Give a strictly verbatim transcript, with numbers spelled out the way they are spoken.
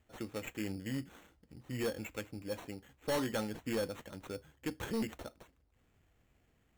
zu verstehen, wie hier entsprechend Lessing vorgegangen ist, wie er das Ganze geprägt hat.